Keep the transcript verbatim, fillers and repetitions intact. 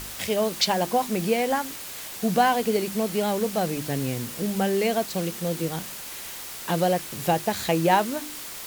כשהלקוח מגיע אליו, הוא בא הרי כדי לקנות דירה, הוא לא בא והתעניין, הוא מלא רצון לקנות דירה, אבל ואתה חייב